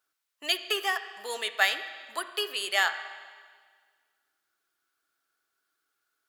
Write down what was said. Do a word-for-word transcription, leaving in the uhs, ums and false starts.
నిట్టిద భూమిపై బుట్టి వీర